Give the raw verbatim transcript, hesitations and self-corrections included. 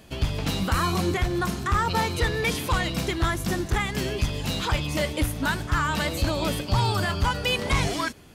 Warum denn noch arbeiten? Ich folge dem neuesten Trend. Heute ist man arbeitslos oder prominent.